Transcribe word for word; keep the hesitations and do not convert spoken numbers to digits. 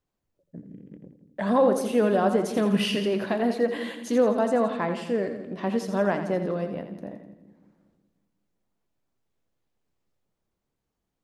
然后我其实有了解嵌入式这一块，但是其实我发现我还是还是喜欢软件多一点，对。